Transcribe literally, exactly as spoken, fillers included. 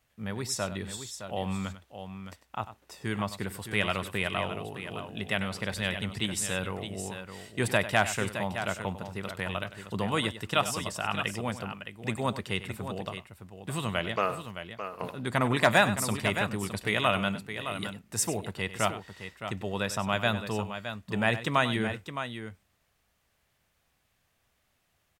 med Wizard just om, om att hur man skulle få spelare att spela och, och, och lite grann hur man ska resonera kring priser och, och just det här casual kontra kompetitiva spelare. Och de var jättekrassa och sa, men det går inte, det går inte att catera för båda. Du får som välja. Du kan ha olika event som catera till olika spelare, men det är jättesvårt att catera till båda i samma event. Och det märker man ju